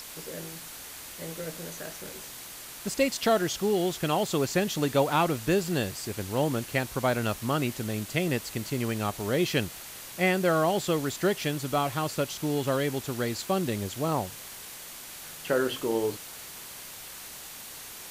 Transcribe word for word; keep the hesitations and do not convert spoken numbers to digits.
in, in growth and assessments. The state's charter schools can also essentially go out of business if enrollment can't provide enough money to maintain its continuing operation. And there are also restrictions about how such schools are able to raise funding as well. Charter schools